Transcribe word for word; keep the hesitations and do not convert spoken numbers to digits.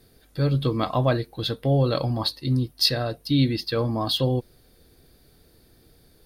Pöördume avalikkuse poole omast initsiatiivist ja oma soovist